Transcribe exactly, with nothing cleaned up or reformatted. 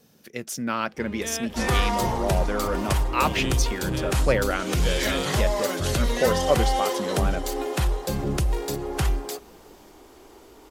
it's not going to be a sneaky game overall. There are enough options here to play around with it and get different. And of course, other spots in your lineup.